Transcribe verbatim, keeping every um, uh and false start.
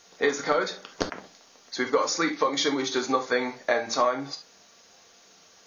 Here's the code. So we've got a sleep function which does nothing n times.